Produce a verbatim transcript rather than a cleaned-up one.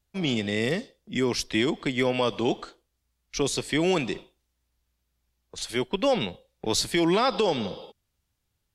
mine, eu știu că eu mă duc și o să fiu unde? O să fiu cu Domnul. O să fiu la Domnul.